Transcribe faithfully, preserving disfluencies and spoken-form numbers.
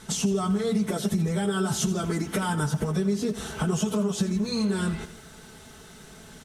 Sudamérica, si le gana a las sudamericanas, porque me dice, a nosotros nos eliminan.